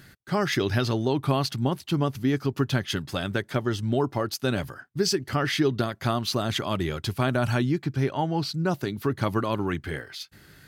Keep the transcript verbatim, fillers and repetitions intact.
CarShield has a low-cost month-to-month vehicle protection plan that covers more parts than ever. Visit carshield dot com slash audio to find out how you could pay almost nothing for covered auto repairs.